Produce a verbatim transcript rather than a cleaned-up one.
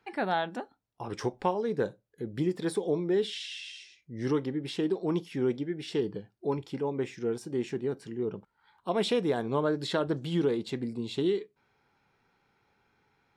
Ne kadardı? Abi çok pahalıydı. Bir litresi on beş euro gibi bir şeydi. on iki euro gibi bir şeydi. on iki ile on beş euro arası değişiyor diye hatırlıyorum. Ama şeydi yani normalde dışarıda bir euroya içebildiğin şeyi